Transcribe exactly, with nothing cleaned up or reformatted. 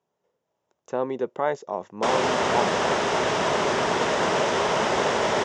Tell me the price of Maili Kofta.